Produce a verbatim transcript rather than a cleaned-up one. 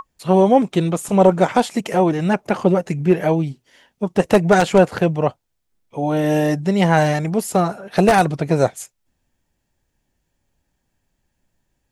هو ممكن، بس ما رجحهاش ليك قوي لانها بتاخد وقت كبير قوي، وبتحتاج بقى شويه خبره، والدنيا ه- يعني بص، خليها على البوتاجاز احسن.